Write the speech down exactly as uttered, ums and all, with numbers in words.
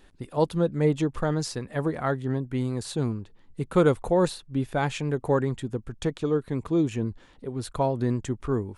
the ultimate major premise in every argument being assumed. It could, of course, be fashioned according to the particular conclusion it was called in to prove.